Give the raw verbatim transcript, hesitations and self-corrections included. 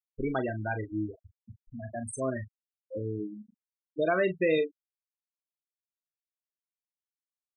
Prima di andare via, una canzone eh, veramente